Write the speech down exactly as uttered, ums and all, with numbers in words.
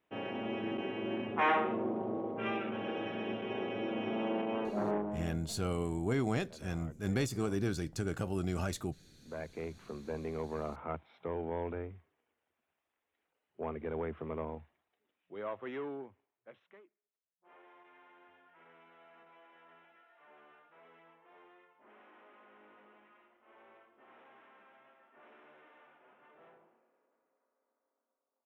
And so away we went, and, and basically what they did is they took a couple of new high school... Backache from bending over a hot stove all day? Want to get away from it all? We offer you Escape.